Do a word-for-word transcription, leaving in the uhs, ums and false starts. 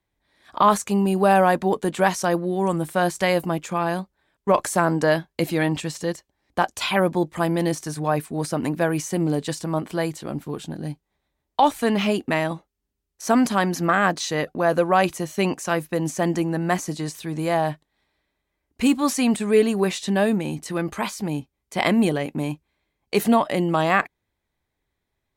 asking me where I bought the dress I wore on the first day of my trial. Roxander, if you're interested. That terrible Prime Minister's wife wore something very similar just a month later, unfortunately. Often hate mail. Sometimes mad shit where the writer thinks I've been sending them messages through the air. People seem to really wish to know me, to impress me, to emulate me, if not in my act.